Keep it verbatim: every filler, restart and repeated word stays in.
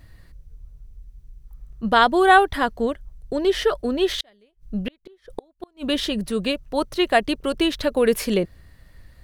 বাবুরাও ঠাকুর ঊনিশশো ঊনিশ সালে ব্রিটিশ ঔপনিবেশিক যুগে পত্রিকাটি প্রতিষ্ঠা করেছিলেন।